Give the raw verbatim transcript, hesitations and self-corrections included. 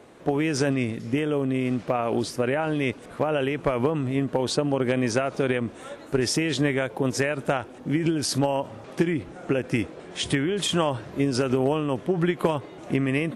povezani, delovni in pa ustvarjalni. Hvala lepa vam in pa vsem organizatorjem presežnega koncerta. Videli smo tri plati. Številčno in zadovoljno publiko, eminentne